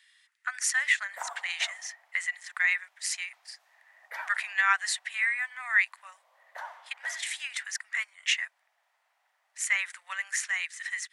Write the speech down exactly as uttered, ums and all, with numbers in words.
Unsocial in its pleasures, as in its graver pursuits, brooking neither superior nor equal, he admitted few to his companionship, save the willing slaves of his